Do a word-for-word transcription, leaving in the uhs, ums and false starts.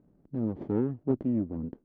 Now, sir, what do you want?